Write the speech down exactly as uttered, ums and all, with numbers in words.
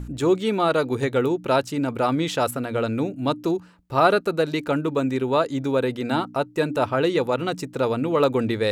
ಜೋಗೀಮಾರಾ ಗುಹೆಗಳು ಪ್ರಾಚೀನ ಬ್ರಾಹ್ಮಿ ಶಾಸನಗಳನ್ನು ಮತ್ತು ಭಾರತದಲ್ಲಿ ಕಂಡುಬಂದಿರುವ ಇದುವರೆಗಿನ ಅತ್ಯಂತ ಹಳೆಯ ವರ್ಣಚಿತ್ರವನ್ನು ಒಳಗೊಂಡಿವೆ.